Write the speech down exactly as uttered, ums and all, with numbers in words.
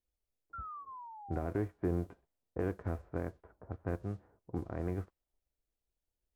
Dadurch sind L-Cassette-Kassetten um einiges